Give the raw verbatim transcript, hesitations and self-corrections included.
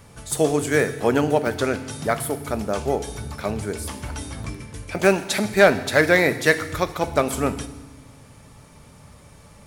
소호주의 번영과 발전을 약속한다고 강조했습니다. 한편 참패한 자유당의 잭 커컵 당수는